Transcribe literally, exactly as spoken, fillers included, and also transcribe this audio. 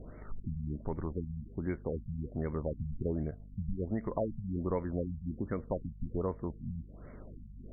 Podróżowali czterdziestu ośmioletni obywatel Ukrainy. W bagażniku auta mundurowi znaleźli tysiąc pakietów papierosów i